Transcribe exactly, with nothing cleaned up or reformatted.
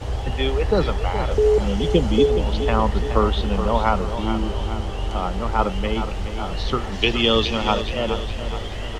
to do. It doesn't matter. I mean, you can be the most talented person and know how to do, uh, know how to make uh, certain videos, know how to edit.